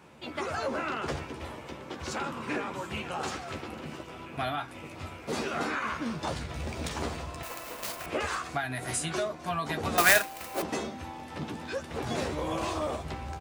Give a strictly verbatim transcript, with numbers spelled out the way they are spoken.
Sangra bonita. Vale, va. Vale, necesito, por lo que puedo ver...